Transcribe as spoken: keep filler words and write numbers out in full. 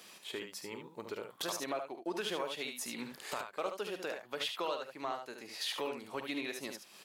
Čejícím? Udr... Přesně, Marku, udržovačejícím. Tak. Protože to jak ve škole, taky máte ty školní hodiny, kde si něco